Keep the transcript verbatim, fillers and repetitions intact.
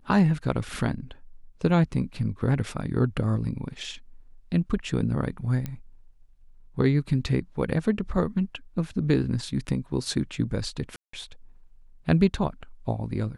I have got a friend that I think can gratify your darling wish and put you in the right way, where you can take whatever department of the business you think will suit you best at first, and be taught all the others.